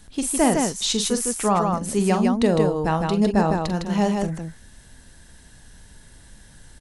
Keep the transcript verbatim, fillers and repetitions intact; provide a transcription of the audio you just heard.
He says she's as strong as a young doe bounding about on the heather.